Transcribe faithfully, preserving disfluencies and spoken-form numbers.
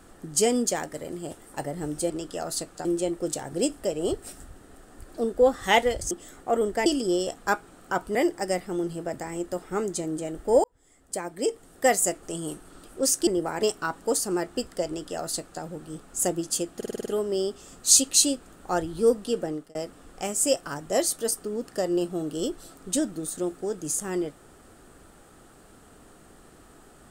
जन जागरण है। अगर हम जन की आवश्यकता जन को जागृत करें, उनको हर और उनका के लिए अप अपनन अगर हम उन्हें बताएं तो हम जन जन को जागृत कर सकते हैं। उसके निवारण आपको समर्पित करने की आवश्यकता होगी। सभी क्षेत्रों में शिक्षित और योग्य बनकर ऐसे आदर्श प्रस्तुत करने होंगे जो दूसरों को दिशा निर्देश